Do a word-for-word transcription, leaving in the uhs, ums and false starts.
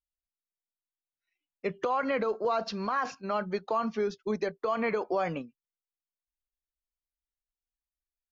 A tornado watch must not be confused with a tornado warning.